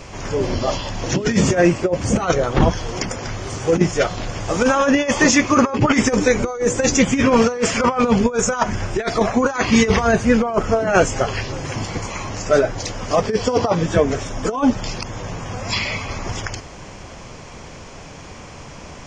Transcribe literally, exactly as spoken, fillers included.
Kurwa, policja ich obstawia, no. Policja. A wy nawet nie jesteście kurwa policją, tylko jesteście firmą zarejestrowaną w U S A jako kuraki jebane firma ochroniarska. Spele. A ty co tam wyciągasz? Broń?